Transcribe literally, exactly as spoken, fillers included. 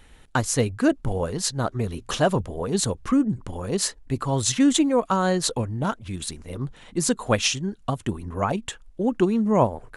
I say good boys, not merely clever boys or prudent boys, because using your eyes or not using them is a question of doing right or doing wrong.